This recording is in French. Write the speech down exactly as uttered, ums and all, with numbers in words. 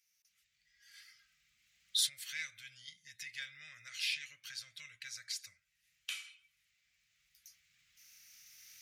Son frère Denis est également un archer représentant le Kazakhstan.